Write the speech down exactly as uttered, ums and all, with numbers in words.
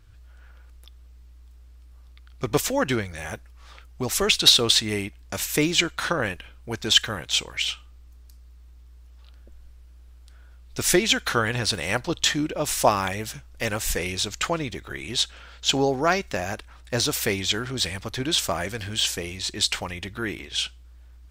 But before doing that, we'll first associate a phasor current with this current source. The phasor current has an amplitude of five and a phase of twenty degrees, so we'll write that as a phasor whose amplitude is five and whose phase is twenty degrees.